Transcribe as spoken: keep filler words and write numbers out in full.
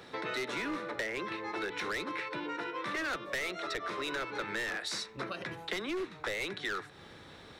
Did you bank the drink? Get a bank to clean up the mess. What? Can you bank your